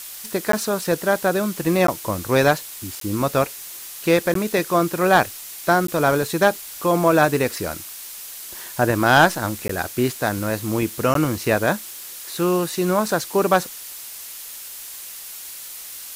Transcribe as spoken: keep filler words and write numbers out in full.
En este caso se trata de un trineo con ruedas y sin motor que permite controlar tanto la velocidad como la dirección. Además, aunque la pista no es muy pronunciada, sus sinuosas curvas